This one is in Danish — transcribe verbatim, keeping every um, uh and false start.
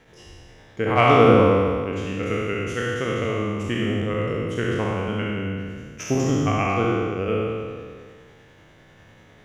Det har været, vil sige, altså, så er der måske nogle tilfælde, men truslen har aldrig været